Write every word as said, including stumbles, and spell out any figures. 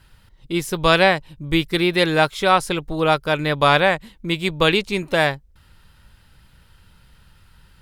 इस ब'रै बिक्करी दे लक्ष हासल पूरा करने बारै मिगी बड़ी चिंत्ता ऐ।